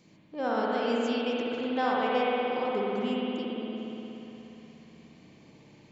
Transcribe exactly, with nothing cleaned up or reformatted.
Yeah, the easy way to clean up and then all the green thing.